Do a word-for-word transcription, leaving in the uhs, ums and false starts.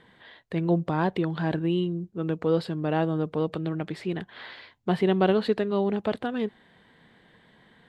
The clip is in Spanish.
Tengo un patio, un jardín donde puedo sembrar, donde puedo poner una piscina. Más sin embargo, si tengo un apartamento,